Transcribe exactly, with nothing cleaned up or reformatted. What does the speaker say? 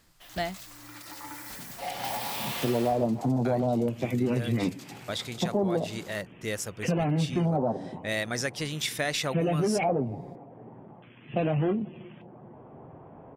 Né? Acho que a gente já pode é, ter essa perspectiva. É, mas aqui a gente fecha algumas...